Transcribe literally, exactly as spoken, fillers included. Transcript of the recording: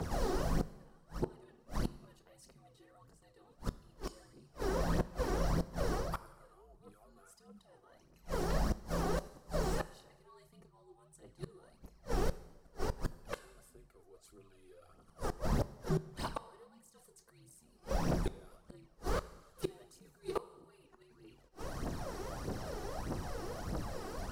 much ice cream in general because I don't eat dairy. What don't I like? Gosh, I can only think of all the ones I do like. I'm trying to think of what's really, uh... oh, I don't like stuff that's greasy. Yeah. Like, yeah, too greasy. Oh, wait, wait, wait.